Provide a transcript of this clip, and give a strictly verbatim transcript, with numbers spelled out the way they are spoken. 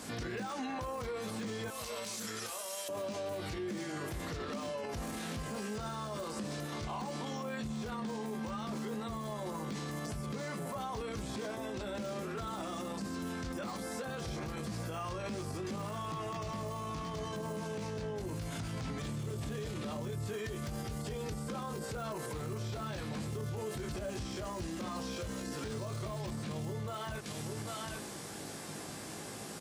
прямують кроків кров. Нас обличчям у багно збивали вже не раз, та все ж ми встали знов. Між руців на лиці тінь сонця, вирушаємо здобути те, що наше. Зліва голосно лунає, лунає.